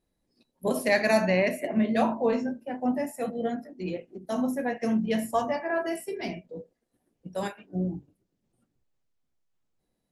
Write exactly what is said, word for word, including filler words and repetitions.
Você agradece a melhor coisa que aconteceu durante o dia. Então, você vai ter um dia só de agradecimento. Então, é um